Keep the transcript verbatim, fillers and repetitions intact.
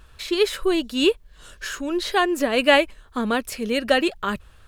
শেষ হয়ে গিয়ে শুনশান জায়গায় আমার ছেলের গাড়ি আটকে